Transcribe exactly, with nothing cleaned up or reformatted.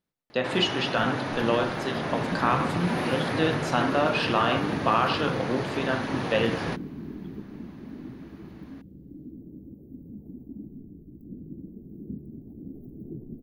Der Fischbestand beläuft sich auf Karpfen, Hechte, Zander, Schleien, Barsche, Rotfedern und Wels.